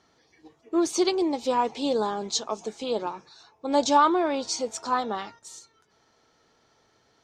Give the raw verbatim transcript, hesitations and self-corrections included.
We were sitting in the V I P lounge of the theatre when the drama reached its climax.